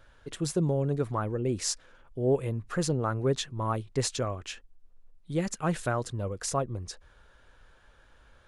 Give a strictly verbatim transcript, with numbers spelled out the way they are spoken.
It was the morning of my release, or in prison language, my discharge. Yet I felt no excitement.